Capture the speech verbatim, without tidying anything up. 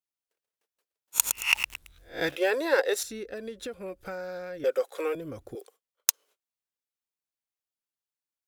Aduane a esi ani gye ho paa yɛ dɔkono ne mako.